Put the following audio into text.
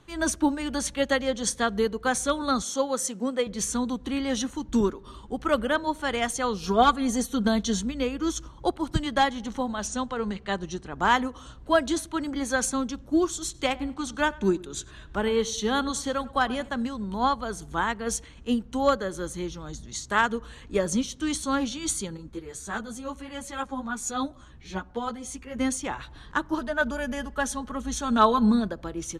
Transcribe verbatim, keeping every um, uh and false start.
Minas, por meio da Secretaria de Estado da Educação, lançou a segunda edição do Trilhas de Futuro. O programa oferece aos jovens estudantes mineiros oportunidade de formação para o mercado de trabalho, com a disponibilização de cursos técnicos gratuitos. Para este ano, serão quarenta mil novas vagas em todas as regiões do estado e as instituições de ensino interessadas em oferecer a formação já podem se credenciar. A coordenadora da Educação Profissional, Amanda Aparecida